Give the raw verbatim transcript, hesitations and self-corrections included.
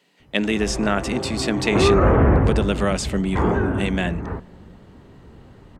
And lead us not into temptation, but deliver us from evil. Amen.